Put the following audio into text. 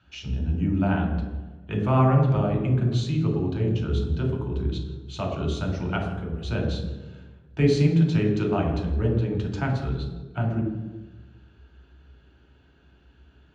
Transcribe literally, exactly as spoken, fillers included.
In a new land, environed by inconceivable dangers and difficulties, such as Central Africa presents, they seem to take delight in rending to tatters and